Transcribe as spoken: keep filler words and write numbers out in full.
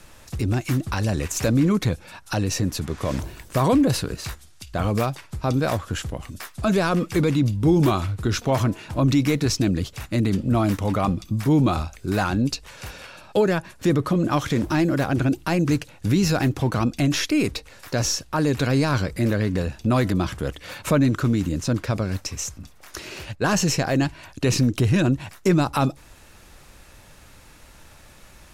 immer in allerletzter Minute alles hinzubekommen. Warum das so ist, darüber haben wir auch gesprochen. Und wir haben über die Boomer gesprochen. Um die geht es nämlich in dem neuen Programm Boomerland. Oder wir bekommen auch den ein oder anderen Einblick, wie so ein Programm entsteht, das alle drei Jahre in der Regel neu gemacht wird von den Comedians und Kabarettisten. Lars ist ja einer, dessen Gehirn immer am